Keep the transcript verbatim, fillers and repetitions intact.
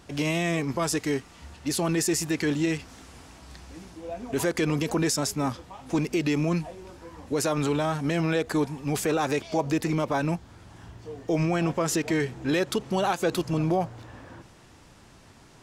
Je pense que ils sont nécessité que lié le fait que nous avons connaissance pour aider les gens. Même les que nous faisons avec propre détriment par nous, au moins nous pensons que les, tout le monde a fait tout le monde bon.